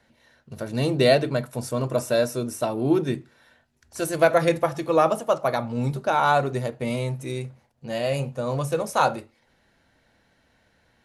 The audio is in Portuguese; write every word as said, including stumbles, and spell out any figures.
não faz nem ideia de como é que funciona o processo de saúde. Se você vai para rede particular, você pode pagar muito caro de repente, né? Então você não sabe.